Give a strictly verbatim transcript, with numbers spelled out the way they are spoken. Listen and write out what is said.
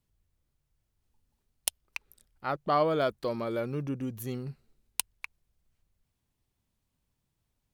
Akpawo le tɔme le nuɖuɖu dim.